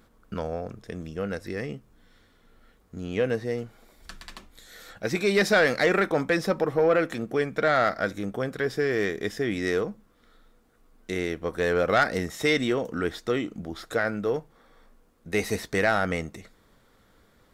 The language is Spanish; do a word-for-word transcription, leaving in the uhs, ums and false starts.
No, ni yo nací ahí. Ni yo nací ahí. Así que ya saben, hay recompensa por favor al que encuentra, al que encuentre ese, ese video. Eh, porque de verdad, en serio, lo estoy buscando desesperadamente.